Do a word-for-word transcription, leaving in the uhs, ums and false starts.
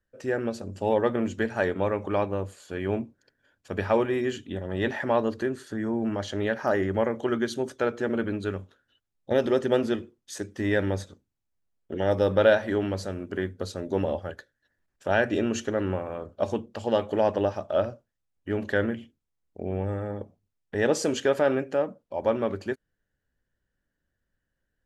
أيام مثلا، فهو الراجل مش بيلحق يمرن كل عضلة في يوم، فبيحاول يج... يعني يلحم عضلتين في يوم عشان يلحق يمرن كل جسمه في الثلاث أيام اللي بينزلهم. أنا دلوقتي بنزل ست أيام مثلا، ما ده بريح يوم مثلا بريك مثلا جمعة أو حاجة. فعادي، إيه المشكلة لما آخد تاخد على كل عضلة حقها يوم كامل. و هي بس المشكلة فعلا إن أنت عقبال ما بتلف